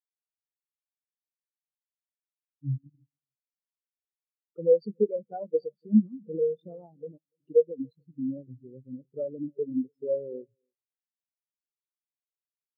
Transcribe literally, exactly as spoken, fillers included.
Como dices tú, pensaba decepción, ¿no? Que lo usaba, bueno, creo que no sé si primera vez que lo llegó a poner, probablemente cuando fue